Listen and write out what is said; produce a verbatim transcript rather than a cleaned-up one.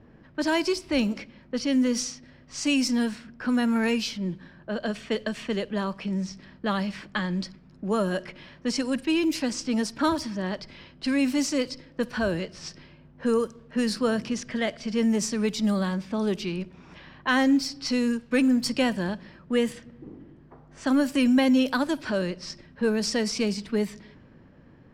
But I did think that in this season of commemoration of, of Philip Larkin's life and work, that it would be interesting as part of that to revisit the poets who, whose work is collected in this original anthology, and to bring them together with some of the many other poets who are associated with